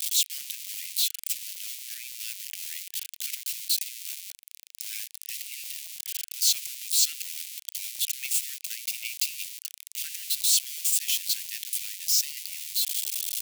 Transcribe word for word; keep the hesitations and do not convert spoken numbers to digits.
responded waves from the Nome Marine Laboratory, Cuttercombs, England. That and Hindon, a suburb of Sunderland, August twenty-fourth, nineteen eighteen. Hundreds of small fishes identified as sand eels.